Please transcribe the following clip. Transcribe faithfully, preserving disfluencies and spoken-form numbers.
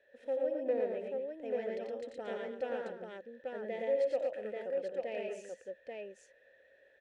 The following morning they went on to Baden-Baden, and there they stopped for a couple of days.